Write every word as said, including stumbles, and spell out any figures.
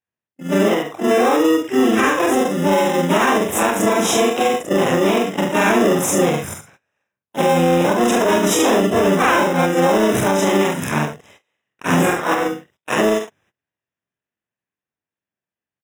וכולם תמיכה כזאת ובגלל קצת זמן שקט לענד הפעם לעצמך. עוד שבוע בשביל אני פה לבד, אבל זה לא בכלל שאין אף אחד. אז